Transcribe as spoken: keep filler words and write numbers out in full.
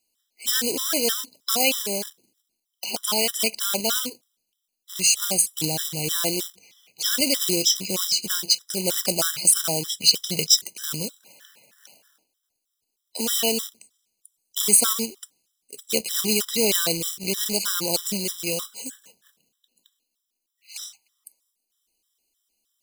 Fiillerin aynı hareketlerden düşmesiyle yani kendi de biliyorsun yönetmenin çıktığı ne kadar hastanelik bir şekilde çıktığını. Ama yani insan yapımı yapıyor yani. Gözünde falan dinliyor.